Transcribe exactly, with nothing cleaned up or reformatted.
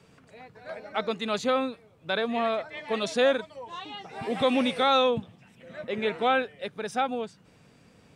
A continuación daremos a conocer un comunicado en el cual expresamos